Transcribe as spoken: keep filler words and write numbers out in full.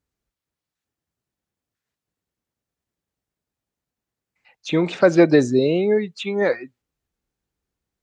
Tinha um que fazia desenho e tinha